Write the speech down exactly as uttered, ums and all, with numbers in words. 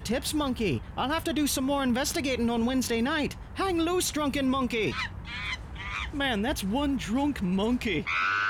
Tips, monkey. I'll have to do some more investigating on Wednesday night. Hang loose, drunken monkey. Man, that's one drunk monkey.